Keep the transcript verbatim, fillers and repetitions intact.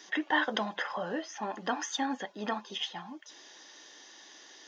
La plupart d'entre eux sont d'anciens identifiants